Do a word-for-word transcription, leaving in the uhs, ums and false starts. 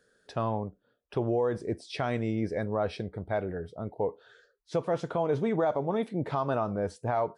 tone towards its Chinese and Russian competitors, unquote. So Professor Cohen, as we wrap, I'm wondering if you can comment on this, how